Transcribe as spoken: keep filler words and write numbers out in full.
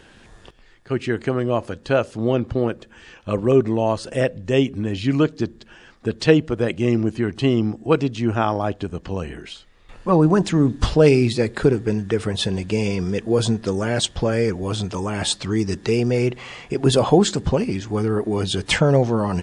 Coach, you're coming off a tough one-point uh, road loss at Dayton. As you looked at the tape of that game with your team, what did you highlight to the players? Well, we went through plays that could have been a difference in the game. It wasn't the last play. It wasn't the last three that they made. It was a host of plays, whether it was a turnover on